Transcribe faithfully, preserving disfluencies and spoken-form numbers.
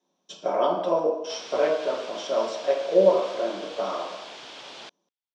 Esperanto sprekt der fansels ek oare fremde talen.